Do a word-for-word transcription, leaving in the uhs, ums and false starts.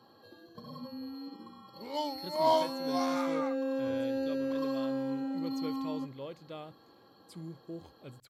Christmas Festival in Erfurt. Äh, ich glaube, am Ende waren über zwölftausend Leute da. Zu hoch, also